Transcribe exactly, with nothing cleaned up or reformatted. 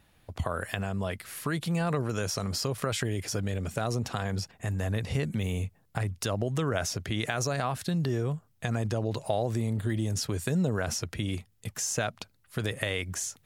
apart. And I'm like freaking out over this. And I'm so frustrated because I made them a thousand times. And then it hit me. I doubled the recipe, as I often do. And I doubled all the ingredients within the recipe except for the eggs.